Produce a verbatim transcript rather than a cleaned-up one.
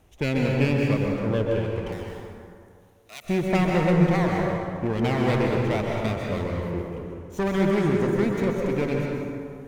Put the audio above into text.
Scanning again seven to locate the target. After you found the hidden tower, you are now ready to trap Chancellor Renfield. So in review, the three tips to getting